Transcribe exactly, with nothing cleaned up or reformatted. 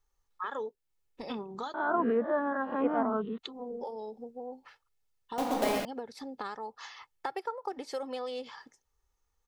Paru. Enggak. Oh, beda rasanya. Taro gitu. Oh, aku kebayangnya barusan taro. Tapi kamu kok disuruh milih